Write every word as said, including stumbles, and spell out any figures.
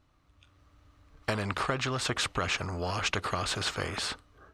An incredulous expression washed across his face.